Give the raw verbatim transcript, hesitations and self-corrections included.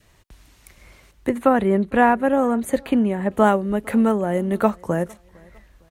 Bydd fory yn braf ar ôl amser cinio heblaw am y cymylau yn y Gogledd.